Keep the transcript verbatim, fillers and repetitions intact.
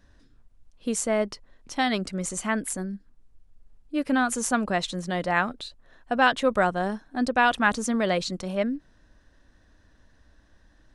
he said, turning to Missus Hanson. "You can answer some questions, no doubt, about your brother and about matters in relation to him."